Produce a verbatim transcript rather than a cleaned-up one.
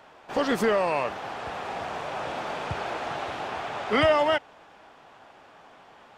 Posición. Leo Messi.